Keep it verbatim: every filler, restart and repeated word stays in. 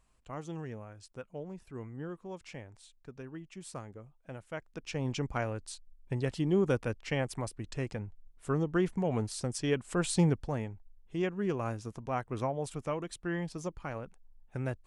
Tarzan realized that only through a miracle of chance could they reach Usanga and effect the change in pilots, and yet he knew that that chance must be taken, for in the brief moments since he had first seen the plane, he had realized that the Black was almost without experience as a pilot, and that